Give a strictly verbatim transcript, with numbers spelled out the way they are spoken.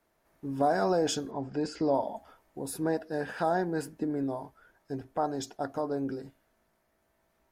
Violation of this law was made a high misdemeanor and punished accordingly.